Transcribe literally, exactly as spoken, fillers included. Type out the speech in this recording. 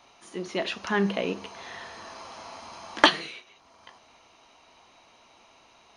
into the actual pancake.